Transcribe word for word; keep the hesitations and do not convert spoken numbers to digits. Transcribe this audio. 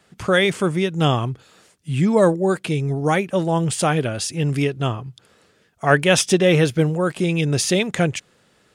pray for Vietnam, you are working right alongside us in Vietnam. Our guest today has been working in the same country